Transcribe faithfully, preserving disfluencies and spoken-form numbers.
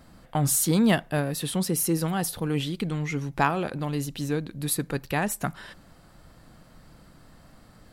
en signe. Euh, ce sont ces saisons astrologiques dont je vous parle dans les épisodes de ce podcast.